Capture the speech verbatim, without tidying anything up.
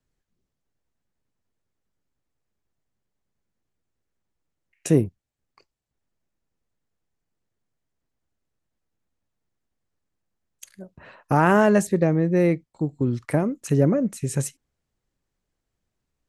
Sí, ah, las pirámides de Kukulcán se llaman, si es así.